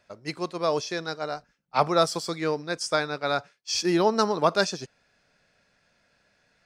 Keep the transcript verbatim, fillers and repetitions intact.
御言葉を教えながら、油注ぎを、ね、伝えながら、いろんなもの、私たち